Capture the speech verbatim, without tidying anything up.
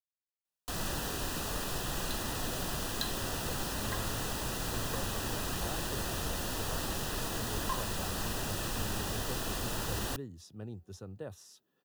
Men inte sedan dess.